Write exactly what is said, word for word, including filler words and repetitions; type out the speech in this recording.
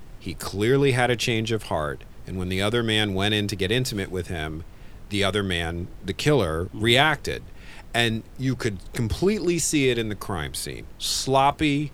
He clearly had a change of heart, and when the other man went in to get intimate with him, the other man, the killer, reacted. And you could completely see it in the crime scene. Sloppy,